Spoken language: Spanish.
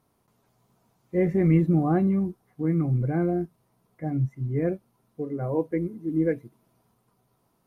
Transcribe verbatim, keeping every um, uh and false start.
Ese mismo año fue nombrada canciller por la Open University.